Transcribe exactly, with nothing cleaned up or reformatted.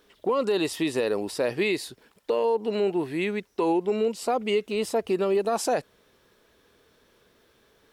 Quando eles fizeram o serviço, todo mundo viu e todo mundo sabia que isso aqui não ia dar certo.